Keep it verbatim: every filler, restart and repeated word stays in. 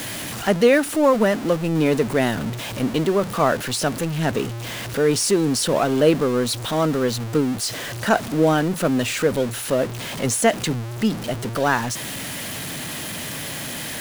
I therefore went looking near the ground, and into a cart for something heavy. Very soon saw a laborer's ponderous boots, cut one from the shriveled foot, and set to beat at the glass.